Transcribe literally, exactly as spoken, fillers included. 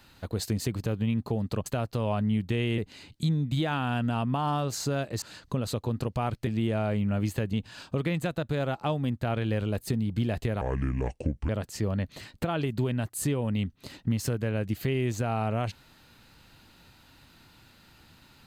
Questo in seguito ad un incontro stato a New Day. Indiana Miles con la sua controparte lì in una visita di, organizzata per aumentare le relazioni bilaterali, la cooperazione tra le due nazioni. Il ministro della difesa Rush